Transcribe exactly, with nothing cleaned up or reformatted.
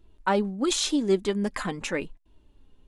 I wish he lived in the country.